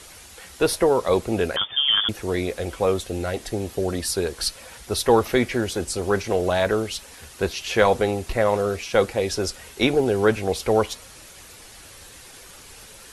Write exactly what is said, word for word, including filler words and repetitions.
The store opened in eighteen eighty-three and closed in nineteen forty-six. The store features its original ladders, the shelving, counters, showcases, even the original store